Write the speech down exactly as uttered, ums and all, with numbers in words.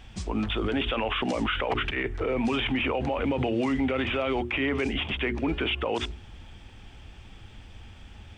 Und wenn ich dann auch schon mal im Stau stehe, äh, muss ich mich auch mal immer beruhigen, dass ich sage, okay, wenn ich nicht der Grund des Staus